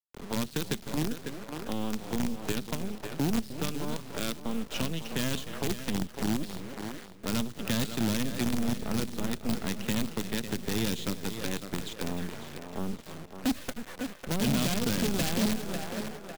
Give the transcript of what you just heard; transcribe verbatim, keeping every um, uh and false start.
war sehr, sehr cool. Und um der Song und dann noch äh, von Johnny Cash, Cocaine Blues, weil einfach die geilste Line finden muss aller Zeiten, I can't forget the day I shut the bad bitch down. Und die geilste Line